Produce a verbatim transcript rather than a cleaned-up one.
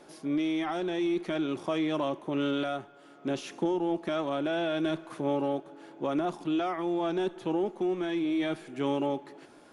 نثني عليك الخير كله نشكرك ولا نكفرك ونخلع ونترك من يفجرك